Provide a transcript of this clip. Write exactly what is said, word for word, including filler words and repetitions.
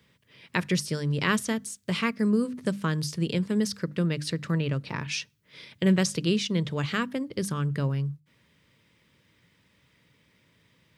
After stealing the assets, the hacker moved the funds to the infamous CryptoMixer Tornado Cash. An investigation into what happened is ongoing.